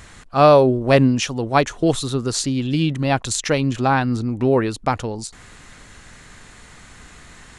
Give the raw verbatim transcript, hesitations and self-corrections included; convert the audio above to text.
Oh, when shall the white horses of the sea lead me out to strange lands and glorious battles?